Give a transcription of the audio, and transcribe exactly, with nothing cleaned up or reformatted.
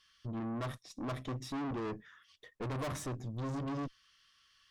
du mar- marketing, euh, d'avoir cette visibilité